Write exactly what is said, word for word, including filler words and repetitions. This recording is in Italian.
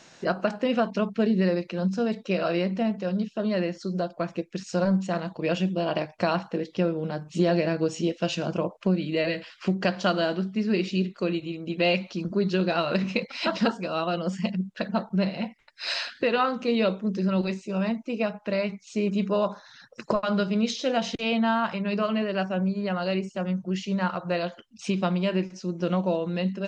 A parte mi fa troppo ridere perché non so perché, evidentemente ogni famiglia del sud ha qualche persona anziana a cui piace barare a carte, perché io avevo una zia che era così e faceva troppo ridere, fu cacciata da tutti i suoi circoli di, di vecchi in cui giocava perché la scavavano sempre, vabbè. Però anche io appunto ci sono questi momenti che apprezzi, tipo quando finisce la cena e noi donne della famiglia magari stiamo in cucina, vabbè, la- sì, famiglia del sud, no comment,